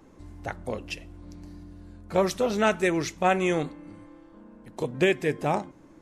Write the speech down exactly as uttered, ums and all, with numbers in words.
takođe. Kao što znate, u Španiju kod deteta